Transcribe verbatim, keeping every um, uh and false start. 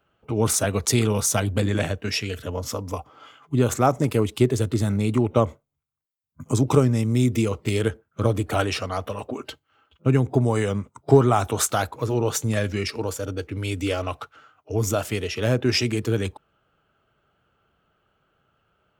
ország a célországbeli lehetőségekre van szabva. Ugye azt látni kell, hogy kétezer-tizennégy óta az ukrajnai médiatér radikálisan átalakult. Nagyon komolyan korlátozták az orosz nyelvű és orosz eredetű médiának a hozzáférési lehetőségét, ez elég